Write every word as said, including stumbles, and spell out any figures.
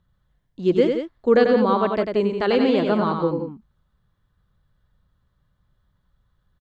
இது குடகு மாவட்டத்தின் தலைமையகமாகும்.